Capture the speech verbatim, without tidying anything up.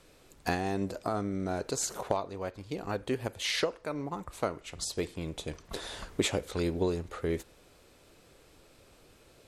And I'm uh, just quietly waiting here. I do have a shotgun microphone which I'm speaking into, which hopefully will improve.